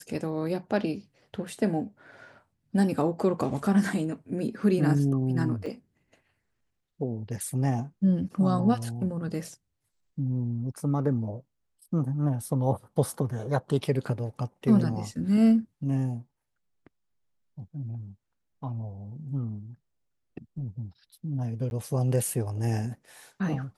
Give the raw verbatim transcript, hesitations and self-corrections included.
けど、やっぱりどうしても何が起こるかわからないの、みフリーうランスの身なのん、で、そうですね。うん、あ不安はつきの、ものです。うん、いつまでも、うんね、そのポストでやっていけるかどうかってそうなんでいうのは、すよね。ね、うん、あの、うん、うん、うんね、いろいろ不安ですよね。はい。あ